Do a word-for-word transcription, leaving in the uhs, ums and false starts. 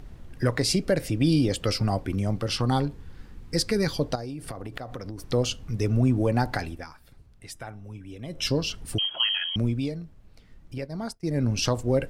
Lo que sí percibí, y esto es una opinión personal, es que D J I fabrica productos de muy buena calidad. Están muy bien hechos, funcionan muy bien y además tienen un software